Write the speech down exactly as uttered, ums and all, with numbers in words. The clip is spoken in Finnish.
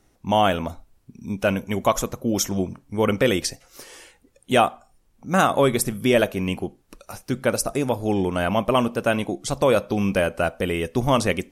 maailma tämän niin kaksituhattakuusi-luvun vuoden peliksi. Ja mä oikeasti vieläkin niin kuin tykkään tästä aivan hulluna, ja mä oon pelannut tätä niin kuin satoja tunteja tätä peliä, ja tuhansiakin